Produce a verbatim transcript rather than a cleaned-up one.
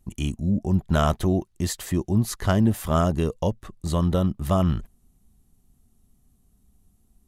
E U und NATO ist für uns keine Frage ob, sondern wann.